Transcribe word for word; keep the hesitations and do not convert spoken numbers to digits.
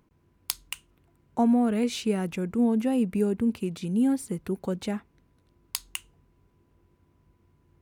Ọmọ rẹ̀ ṣe àjọ̀dún ọjọ́ ìbí ọdún kejì ní ọ̀sẹ̀ tó kọjá.